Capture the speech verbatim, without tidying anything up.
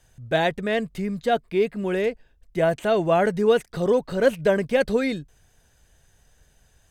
Batman थीमच्या केकमुळे त्याचा वाढदिवस खरोखरच दणक्यात होईल!